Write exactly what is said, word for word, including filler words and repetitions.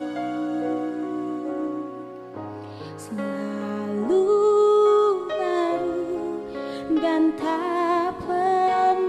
Selalu baru dan tak pernah